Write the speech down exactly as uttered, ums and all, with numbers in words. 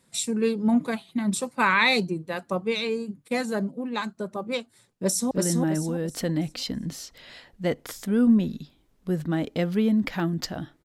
actually ممكن احنا نشوفها عادي، ده طبيعي كذا، نقول لا ده طبيعي، بس هو بس in my words and actions that through me, with my every encounter,